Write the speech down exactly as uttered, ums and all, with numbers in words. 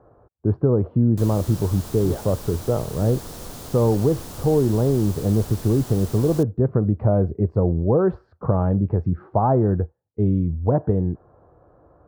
there's still a huge amount of people who say yeah. fuck Chris Brown, right? So with Tory Lanez and this situation, it's a little bit different because it's a worse crime because he fired a weapon